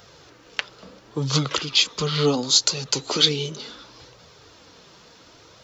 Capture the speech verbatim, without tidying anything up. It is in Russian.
выключи пожалуйста эту хрень